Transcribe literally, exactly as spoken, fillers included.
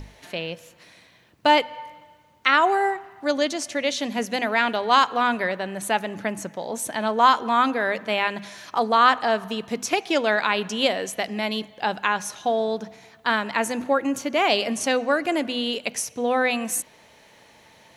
faith. But our religious tradition has been around a lot longer than the seven principles, and a lot longer than a lot of the particular ideas that many of us hold um, as important today. And so we're going to be exploring